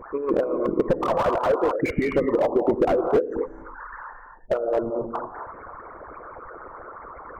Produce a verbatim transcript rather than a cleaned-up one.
Ähm, ich habe auch ein altes gespielt, das auch wirklich alt ist. Ähm,